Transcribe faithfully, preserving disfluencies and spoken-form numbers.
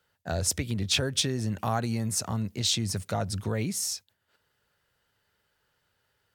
uh, speaking to churches and audience on issues of God's grace.